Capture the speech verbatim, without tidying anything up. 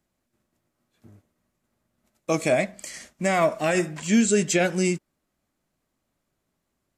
Okay. Now, I usually gently